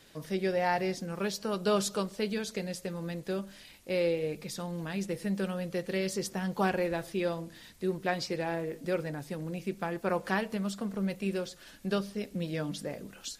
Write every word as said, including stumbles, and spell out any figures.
O Concello de Ares, no resto dos concellos que neste momento, eh, que son máis de ciento noventa e tres, están coa redacción de un plan xeral de ordenación municipal para o cal temos comprometidos doce millóns de euros.